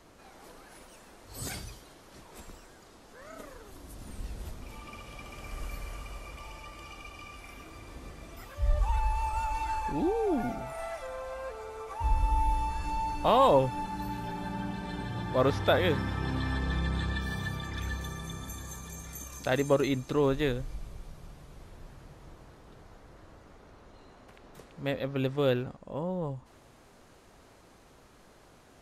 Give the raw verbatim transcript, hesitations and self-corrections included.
Ooh. Oh. Baru start ke? Tadi baru intro je. Map available. Oh.